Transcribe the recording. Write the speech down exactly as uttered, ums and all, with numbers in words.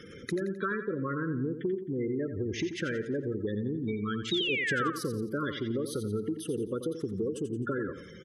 इतल्यान कांय प्रमाणात नोकरीक मेळिल्ल्या भौशीक शाळेंतल्या भुरग्यांनी नेमांची औपचारीक संहिता आशिल्लो संघटीत स्वरुपाचो फुटबॉल सोदून काडलो.